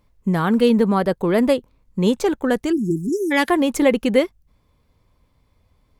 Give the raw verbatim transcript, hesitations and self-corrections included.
நான்கைந்து மாத குழந்தை நீச்சல் குளத்தில் எவ்ளோ அழகா நீச்சல் அடிக்குது.